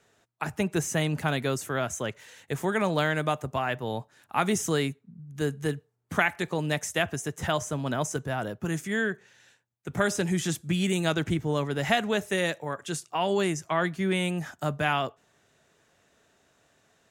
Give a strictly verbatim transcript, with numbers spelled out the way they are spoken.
I think the same kind of goes for us. Like, if we're going to learn about the Bible, obviously the the practical next step is to tell someone else about it. But if you're the person who's just beating other people over the head with it, or just always arguing about